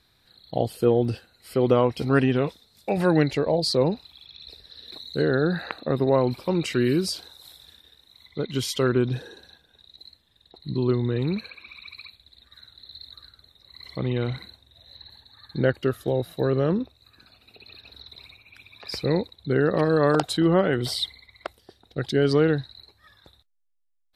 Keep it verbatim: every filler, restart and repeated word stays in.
all filled, filled out and ready to overwinter also. There are the wild plum trees that just started blooming. Plenty of nectar flow for them. So there are our two hives. Talk to you guys later.